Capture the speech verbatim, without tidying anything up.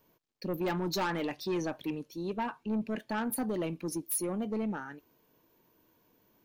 Troviamo già nella Chiesa primitiva l'importanza della imposizione delle mani.